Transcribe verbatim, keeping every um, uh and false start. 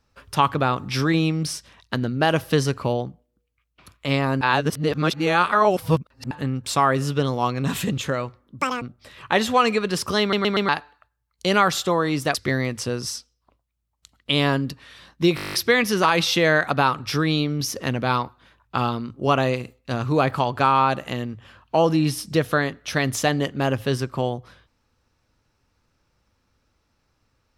talk about dreams and the metaphysical. And uh, this, and sorry, this has been a long enough intro. But um, I just want to give a disclaimer that in our stories, that experiences and the experiences I share about dreams and about um, what I, uh, who I call God, and all these different transcendent metaphysical